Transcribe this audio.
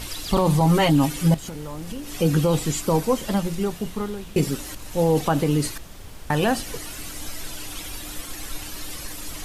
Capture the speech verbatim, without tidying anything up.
Προδομένο Μεσολόγγι, εκδόσεις Τόπος, ένα βιβλίο που προλογίζει ο Παντελής Κάλλας.